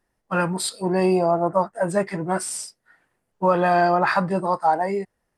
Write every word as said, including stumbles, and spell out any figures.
ولا مسؤولية ولا ضغط، أذاكر بس، ولا ولا حد يضغط عليا.